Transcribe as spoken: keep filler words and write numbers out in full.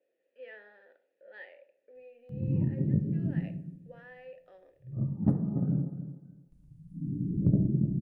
Yeah, like really, I just feel like why um